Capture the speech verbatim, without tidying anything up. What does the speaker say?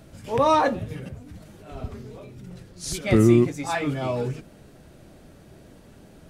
Hold on! Uh, he can't see because he's spooky. I know.